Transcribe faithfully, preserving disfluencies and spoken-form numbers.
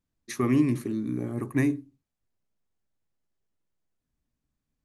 تشواميني في الركنية.